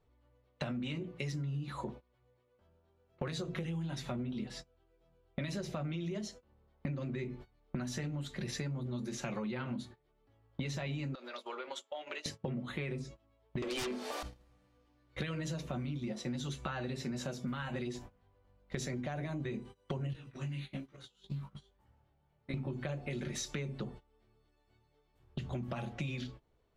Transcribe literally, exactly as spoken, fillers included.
también es mi hijo. Por eso creo en las familias, en esas familias en donde nacemos, crecemos, nos desarrollamos, y es ahí en donde nos volvemos hombres o mujeres de bien. Creo en esas familias, en esos padres, en esas madres que se encargan de poner el buen ejemplo a sus hijos, de inculcar el respeto, el compartir,